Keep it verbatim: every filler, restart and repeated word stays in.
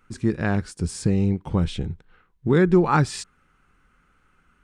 get asked the same question. Where do I